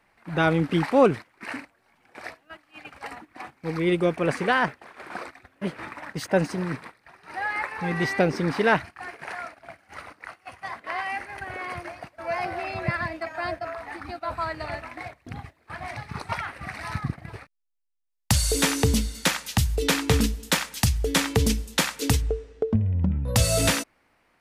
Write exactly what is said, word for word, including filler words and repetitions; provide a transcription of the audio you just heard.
Daming people. Magliligaw pala sila. Ay, distancing. May distancing sila.